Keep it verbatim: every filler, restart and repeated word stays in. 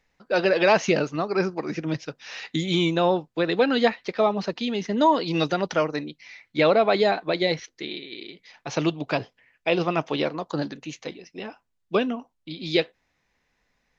"Ah, gra- gracias, ¿no? Gracias por decirme eso. Y, y no puede, bueno, ya, ya acabamos aquí, y me dicen, no, y nos dan otra orden, y, y ahora vaya, vaya este, a salud bucal, ahí los van a apoyar, ¿no? Con el dentista, y yo así, de, "Ah, bueno, y, y ya